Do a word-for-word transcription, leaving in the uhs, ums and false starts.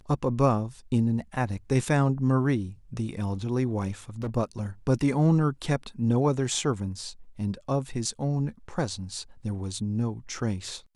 Up above, in an attic, they found Marie, the elderly wife of the butler. But the owner kept no other servants, and of his own presence there was no trace.